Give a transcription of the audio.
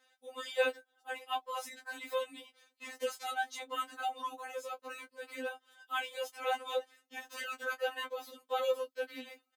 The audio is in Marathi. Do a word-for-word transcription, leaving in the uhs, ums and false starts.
उमय्यद आणि अब्बासीद खलिफांनी तीर्थस्थानांचे बांधकाम रोखण्याचा प्रयत्न केला आणि या स्थळांवर तीर्थयात्रा करण्यापासून परावृत्त केले.